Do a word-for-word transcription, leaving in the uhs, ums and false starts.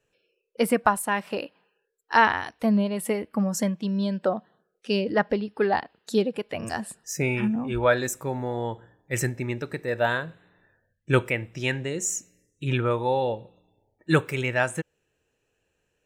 ese pasaje a tener ese como sentimiento que la película quiere que tengas. Sí, ¿no? Igual es como el sentimiento que te da, lo que entiendes y luego lo que le das de